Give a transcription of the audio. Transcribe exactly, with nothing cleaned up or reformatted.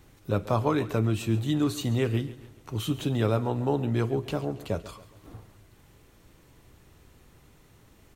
La parole est à Monsieur Dino Cinieri, pour soutenir l'amendement numéro quarante-quatre.